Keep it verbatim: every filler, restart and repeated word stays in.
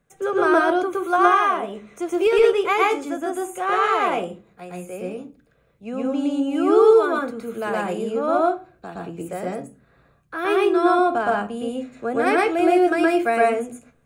Plumado to fly, to feel the edges of the sky. I say, you mean you want to fly, hijo? Papi says, I know, Papi. When I play with my friends,